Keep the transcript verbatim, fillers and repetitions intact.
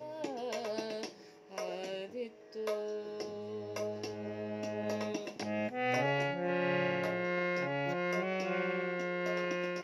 ಆದಿತ್ತು.